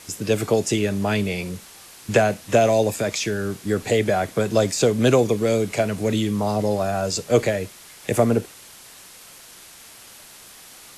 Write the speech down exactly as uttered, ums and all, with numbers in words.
the difficulty in mining, that that all affects your your payback. But like, so middle of the road, kind of, what do you model as, okay, if I'm going to